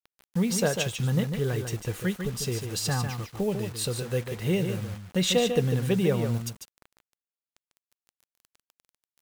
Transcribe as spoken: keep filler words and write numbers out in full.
Researchers manipulated the frequency of the sounds recorded so that they could hear them. They shared them in a video on the